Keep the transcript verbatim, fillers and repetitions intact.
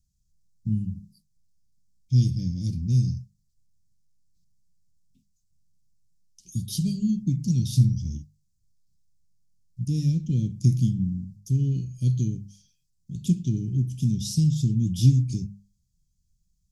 うん。はいはい、あるね。一番多く行ったのは上海。で、あとは北京と、あと、ちょっと奥地の四川省の重慶